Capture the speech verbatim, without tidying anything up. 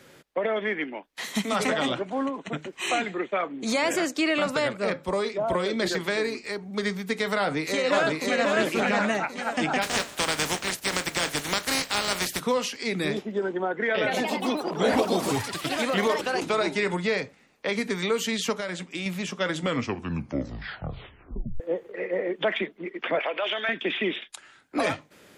Ωραίο δίδυμο. Να είστε καλά. Πάλι μπροστά μου. Γεια σας κύριε Λοβέρδο. Ε, πρωί, πρωί μεσημέρι, ε, με τη δείτε και βράδυ. Ε, βράδυ. Ε, ε, η Κάτια, το ραντεβού κλείστηκε με την Κάτια τη Μακρύ, αλλά δυστυχώς είναι. Κλείστηκε με τη Μακρύ, αλλά λοιπόν, τώρα κύριε Υπουργέ, έχετε δηλώσει ήδη σοκαρισμένος από την υπόθεση. Εντάξει, φαντάζομαι και εσείς. Ναι.